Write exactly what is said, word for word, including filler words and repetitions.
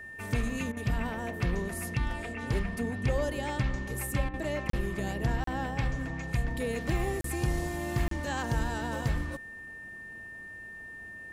Fijados en tu gloria que siempre brillará, que descienda